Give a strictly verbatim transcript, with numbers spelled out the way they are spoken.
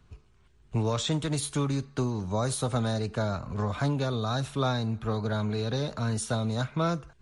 Washington studio to Voice of America Rohingya Lifeline program lere ay Sami Ahmad